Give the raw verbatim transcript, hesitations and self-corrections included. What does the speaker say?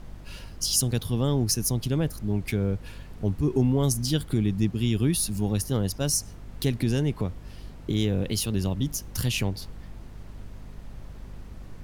six cent quatre-vingts ou sept cents kilomètres. Donc euh, on peut au moins se dire que les débris russes vont rester dans l'espace quelques années, quoi. Et, euh, et sur des orbites très chiantes.